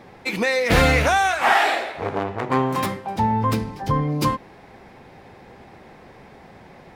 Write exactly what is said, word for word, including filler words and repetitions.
Ik mee, hey, hey, hey!